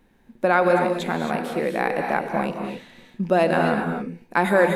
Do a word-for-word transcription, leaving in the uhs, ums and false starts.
But I wasn't trying to like hear that at that point. But um, I heard